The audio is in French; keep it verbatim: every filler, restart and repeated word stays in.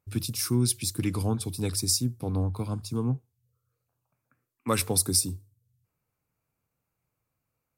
petites choses puisque les grandes sont inaccessibles pendant encore un petit moment ? Moi, je pense que si.